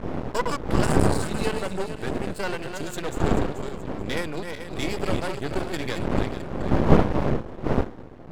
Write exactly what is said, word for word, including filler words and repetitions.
ఒక class senior నన్ను బెదిరించాలని చూసినప్పుడు నేను తీవ్రంగా ఎదురు తిరిగాను.